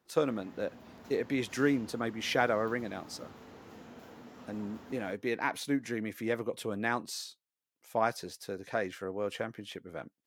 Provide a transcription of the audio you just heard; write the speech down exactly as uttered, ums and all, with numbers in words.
tournament that it'd be his dream to maybe shadow a ring announcer. And, you know, it'd be an absolute dream if he ever got to announce fighters to the cage for a world championship event.